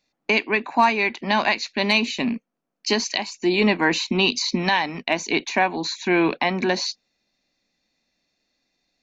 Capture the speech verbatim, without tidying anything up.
It required no explanation, just as the universe needs none as it travels through endless